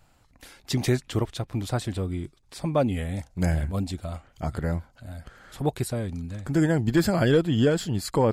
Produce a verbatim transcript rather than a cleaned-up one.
지금 제 졸업 작품도 사실 저기 선반 위에 네. 먼지가 아 그래요? 네, 소복히 쌓여 있는데. 근데 그냥 미대생 아니라도 이해할 수는 있을 것